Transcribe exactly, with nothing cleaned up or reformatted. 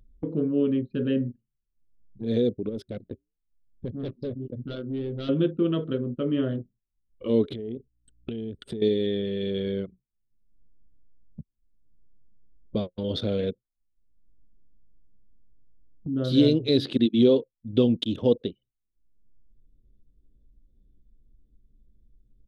común, excelente. Eh, puro descarte. Mm, sí, está bien. Hazme tú una pregunta mía, a ver. Ok. Este, vamos a ver. Dale, ¿Quién dale. escribió Don Quijote?